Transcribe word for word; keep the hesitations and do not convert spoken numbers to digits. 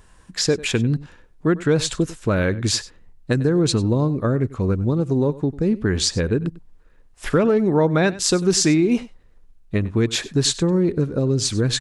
exception were dressed with flags, and there was a long article in one of the local papers headed, "Thrilling Romance of the Sea," in which the story of Ella's rescue